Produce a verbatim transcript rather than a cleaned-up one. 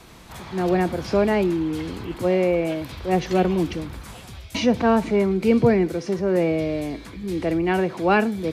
una buena persona y, y puede, puede ayudar mucho. Yo ya estaba hace un tiempo en el proceso de terminar de jugar, de